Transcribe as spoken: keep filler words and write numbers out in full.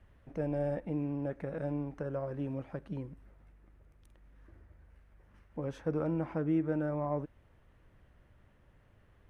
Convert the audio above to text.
إنك أنت العليم الحكيم. وأشهد أن حبيبنا وعظيم